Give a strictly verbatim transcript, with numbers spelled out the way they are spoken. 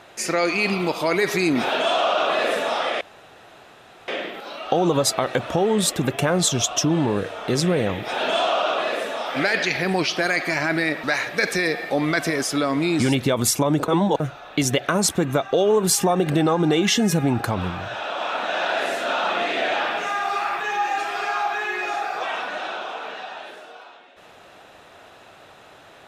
اسرائیل مخالفیم. All of us are opposed to the cancerous tumor, Israel. وجه مشترک همه وحدت امت اسلامی. Unity of Islamic Ummah is the aspect that all of Islamic denominations have in common.